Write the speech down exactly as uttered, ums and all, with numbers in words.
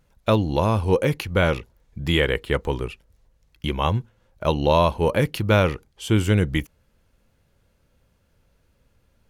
Allahu Ekber diyerek yapılır. İmam, Allahu Ekber sözünü bit